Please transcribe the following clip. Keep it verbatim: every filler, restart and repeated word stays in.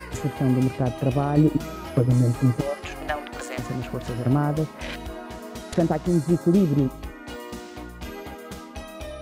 discussão do mercado de trabalho, pagamento de impostos, não de presença nas Forças Armadas. Portanto, há aqui um desequilíbrio